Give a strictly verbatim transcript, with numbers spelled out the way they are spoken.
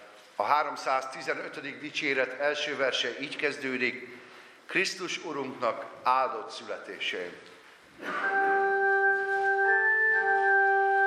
A háromszáztizenötödik dicséret első verse így kezdődik: Krisztus Urunknak áldott születésén.